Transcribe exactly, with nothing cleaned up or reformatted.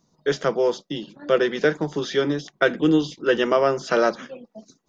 esta voz y, para evitar confusiones, algunos la llamaban Salada.